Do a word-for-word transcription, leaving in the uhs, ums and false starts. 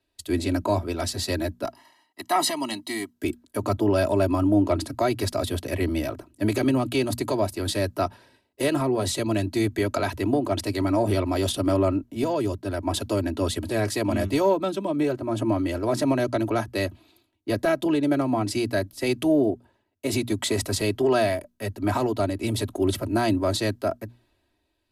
istuin siinä kahvilassa sen, että tämä on semmoinen tyyppi, joka tulee olemaan mun kanssa kaikista asioista eri mieltä. Ja mikä minua kiinnosti kovasti on se, että en haluaisi semmoinen tyyppi, joka lähtee mun kanssa tekemään ohjelmaa, jossa me ollaan joo-jouttelemassa toinen toisiaan. Me tehdään semmoinen, mm. että joo, mä oon samaa mieltä, mä oon samaa mieltä. Vaan semmoinen, joka niin kuin lähtee. Ja tämä tuli nimenomaan siitä, että se ei tule esityksestä, se ei tule, että me halutaan, että ihmiset kuulisivat näin, vaan se, että